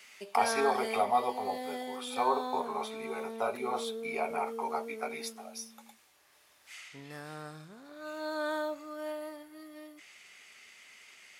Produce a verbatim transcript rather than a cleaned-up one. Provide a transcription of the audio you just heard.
Ha sido reclamado como precursor por los libertarios y anarcocapitalistas.